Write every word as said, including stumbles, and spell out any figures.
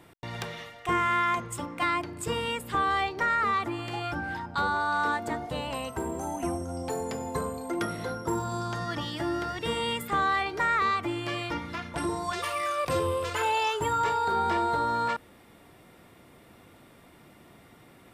까치까치 설날은 어저께고요. 우리 우리 설날은 오늘이래요.